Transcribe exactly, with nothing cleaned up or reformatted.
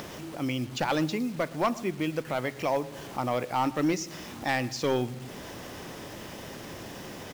I mean, challenging, but once we build the private cloud on our on-premise, and so